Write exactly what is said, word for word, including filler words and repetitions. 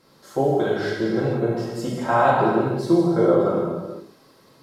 Vogelstimmen und Zikaden zuhören.